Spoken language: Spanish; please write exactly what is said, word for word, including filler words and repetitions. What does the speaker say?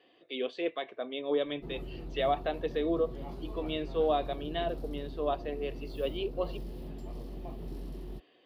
que yo sepa, que también obviamente sea bastante seguro, y comienzo a caminar, comienzo a hacer ejercicio allí, o si